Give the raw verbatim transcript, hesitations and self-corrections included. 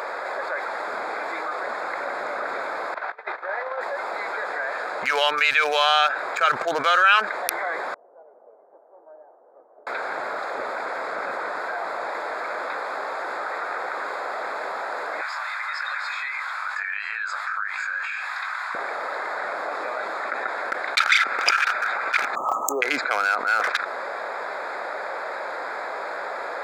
You want me to uh, try to pull the boat around? He's coming out now.